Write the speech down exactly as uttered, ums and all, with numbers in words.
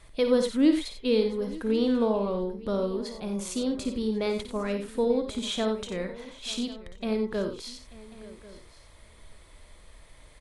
It was roofed in with green laurel boughs and seemed to be meant for a fold to shelter sheep and goats.